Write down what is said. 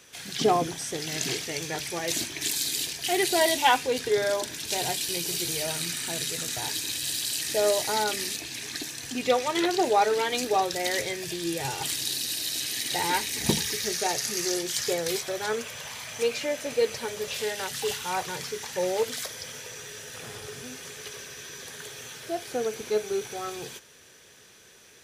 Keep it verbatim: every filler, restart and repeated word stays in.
jumps and everything. That's why I decided halfway through that I should make a video on how to give it back. So, um, you don't want to have the water running while they're in the uh, bath, because that can be really scary for them. Make sure it's a good temperature, not too hot, not too cold. Um, yep, so like a good lukewarm